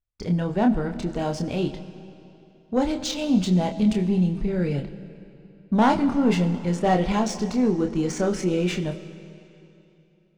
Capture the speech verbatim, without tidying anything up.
in November of two thousand eight. What had changed in that intervening period? My conclusion is that it has to do with the association of